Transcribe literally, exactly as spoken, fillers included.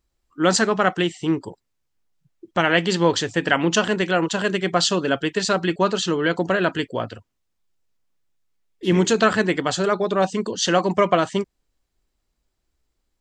Lo han sacado para Play cinco, para la Xbox, etcétera. Mucha gente, claro, mucha gente que pasó de la Play tres a la Play cuatro se lo volvió a comprar en la Play cuatro. Y Sí. mucha otra gente que pasó de la cuatro a la cinco se lo ha comprado para la cinco.